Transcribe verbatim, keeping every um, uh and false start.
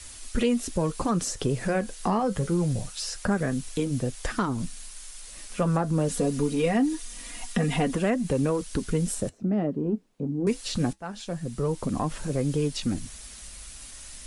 Prince Bolkonsky heard all the rumors current in the town from Mademoiselle Bourienne, and had read the note to Princess Mary in which Natasha had broken off her engagement.